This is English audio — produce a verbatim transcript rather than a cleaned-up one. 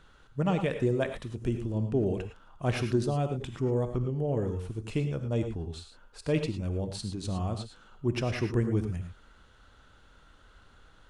When I get the elect of the people on board, I shall desire them to draw up a memorial for the King of Naples, stating their wants and desires, which I shall bring with me.